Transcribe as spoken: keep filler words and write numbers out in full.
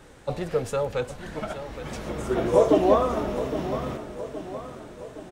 Rapide comme ça en fait. Vote en moi.